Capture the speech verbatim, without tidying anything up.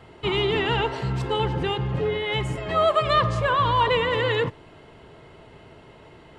Что ждет песню в начале?